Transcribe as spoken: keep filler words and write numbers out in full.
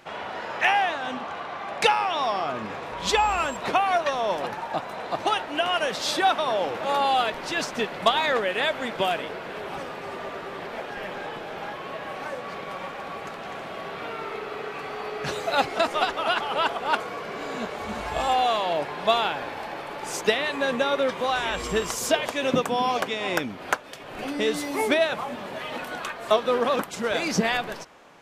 And gone! Giancarlo putting on a show. Oh, just admire it, everybody. Oh, my. Stanton another blast, his second of the ball game, his fifth of the road trip. He's having